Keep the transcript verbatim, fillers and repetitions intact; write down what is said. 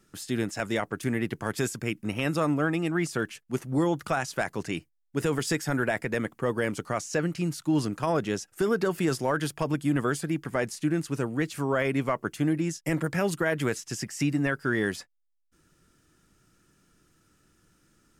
Students have the opportunity to participate in hands-on learning and research with world-class faculty. With over six hundred academic programs across seventeen schools and colleges, Philadelphia's largest public university provides students with a rich variety of opportunities and propels graduates to succeed in their careers.